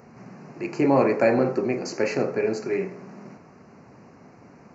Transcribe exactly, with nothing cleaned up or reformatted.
They came out of retirement to make a special appearance today.